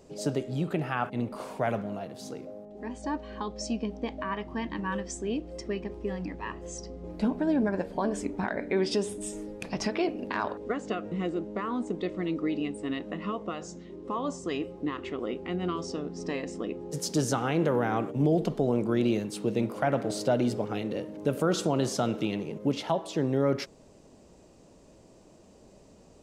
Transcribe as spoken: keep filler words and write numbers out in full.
so that you can have an incredible night of sleep. Rest Up helps you get the adequate amount of sleep to wake up feeling your best. Don't really remember the falling asleep part. It was just, I took it out. Rest Up has a balance of different ingredients in it that help us fall asleep naturally and then also stay asleep. It's designed around multiple ingredients with incredible studies behind it. The first one is suntheanine, which helps your neurotransmitters